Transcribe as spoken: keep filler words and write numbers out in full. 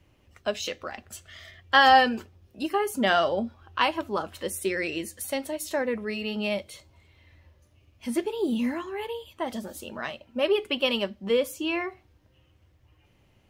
of Shipwrecked. Um, you guys know I have loved this series since I started reading it. Has it been a year already? That doesn't seem right. Maybe at the beginning of this year?